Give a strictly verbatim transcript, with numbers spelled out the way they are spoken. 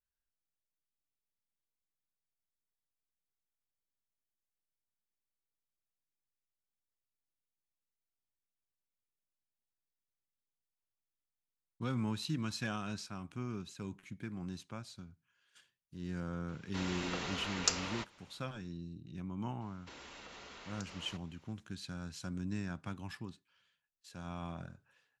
Ouais, moi aussi, moi c'est un, c'est un peu, ça a occupé mon espace euh, et, euh, et, et je, je vivais que pour ça. Et, et à un moment, euh, voilà, je me suis rendu compte que ça, ça menait à pas grand-chose. Ça,